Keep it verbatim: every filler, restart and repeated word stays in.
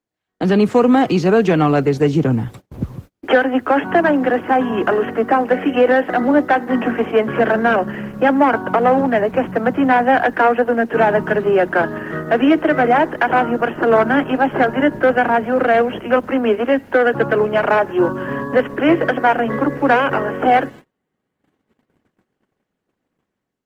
Ens en informa Isabel Joanola des de Girona. Jordi Costa va ingressar ahir a l'Hospital de Figueres amb un atac d'insuficiència renal i ha mort a la una d'aquesta matinada a causa d'una aturada cardíaca. Havia treballat a Ràdio Barcelona i va ser el director de Ràdio Reus i el primer director de Catalunya Ràdio. Després es va reincorporar a la SER